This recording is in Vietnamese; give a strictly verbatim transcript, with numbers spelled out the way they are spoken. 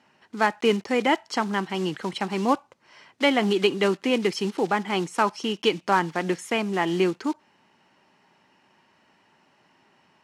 và tiền thuê đất trong năm hai nghìn không trăm hai mươi mốt. Đây là nghị định đầu tiên được chính phủ ban hành sau khi kiện toàn và được xem là liều thuốc